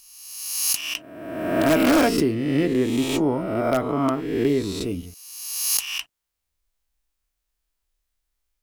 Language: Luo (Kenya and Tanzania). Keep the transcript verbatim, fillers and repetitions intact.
Ng'at marateng' nie dier dichwo gi dhako ma bero tenge.